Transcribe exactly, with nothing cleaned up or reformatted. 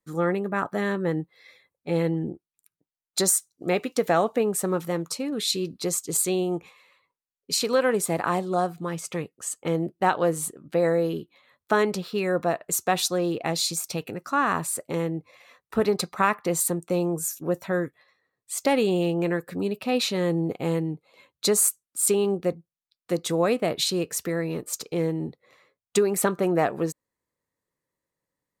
learning about them and, and just maybe developing some of them too. She just is seeing, she literally said, I love my strengths. And that was very fun to hear, but especially as she's taken a class and put into practice some things with her studying and her communication, and just seeing the the joy that she experienced in doing something that was